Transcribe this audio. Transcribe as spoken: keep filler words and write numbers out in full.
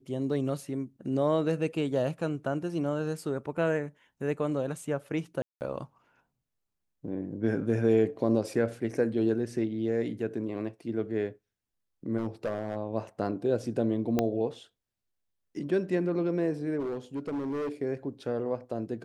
entiendo y no, siem- no desde que ya es cantante, sino desde su época de, desde cuando él hacía freestyle. Luego. Eh, de- desde cuando hacía freestyle yo ya le seguía y ya tenía un estilo que me gustaba bastante, así también como vos. Y yo entiendo lo que me decís de vos, yo también lo dejé de escuchar bastante